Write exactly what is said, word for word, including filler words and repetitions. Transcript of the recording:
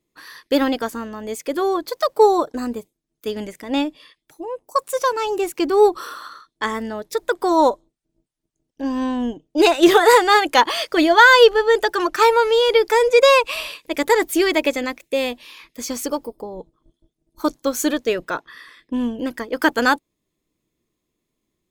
ベロニカさんなんですけど、ちょっとこう、なんでって言うんですかね。ポンコツじゃないんですけど、あの、ちょっとこう、うーん、ね、いろんななんか、こう弱い部分とかも垣間見える感じで、なんかただ強いだけじゃなくて、私はすごくこう、ほっとするというか、うん、なんか良かったな。